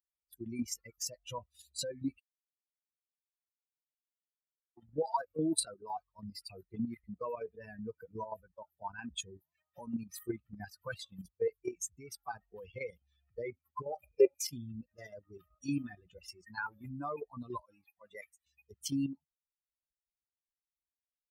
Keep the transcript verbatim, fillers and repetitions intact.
release, et cetera. So you can, what I also like on this token, you can go over there and look at lava dot financial on these frequently asked questions, but it's this bad boy here. They've got the team there with email addresses. Now, you know, on a lot of these projects, the team